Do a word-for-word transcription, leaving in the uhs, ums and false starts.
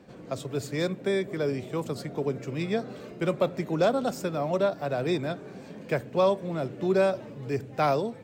a su presidente que la dirigió Francisco Buenchumilla, pero en particular a la senadora Aravena, que ha actuado con una altura de Estado